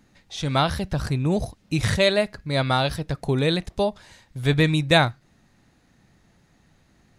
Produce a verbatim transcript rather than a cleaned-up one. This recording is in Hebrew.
שמערכת החינוך היא חלק מהמערכת הכוללת פה, ובמידה